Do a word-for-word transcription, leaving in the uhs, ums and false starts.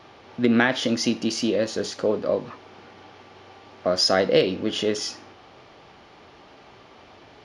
the matching C T C S S code of uh, side A, which is